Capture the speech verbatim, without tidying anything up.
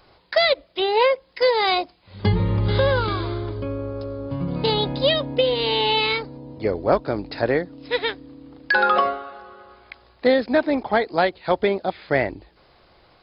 Good, Bear, good. Thank you, Bear. You're welcome, Tedder. There's nothing quite like helping a friend.